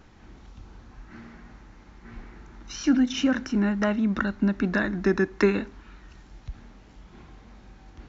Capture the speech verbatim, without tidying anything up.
всюду черти надави брат на педаль ддт